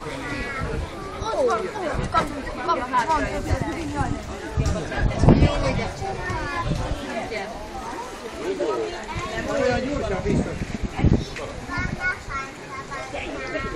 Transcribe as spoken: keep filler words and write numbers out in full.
Olyan gyorsan vissza.